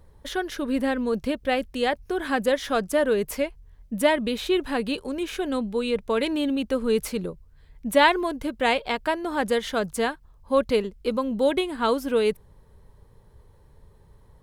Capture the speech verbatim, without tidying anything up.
আবাসন সুবিধার মধ্যে প্রায় তিয়াত্তর হাজার শয্যা রয়েছে, যার বেশিরভাগই ঊনিশশো নব্বই এর পরে নির্মিত হয়েছিল, যার মধ্যে প্রায় একান্ন হাজার শয্যা হোটেল এবং বোর্ডিং হাউস রয়েছে।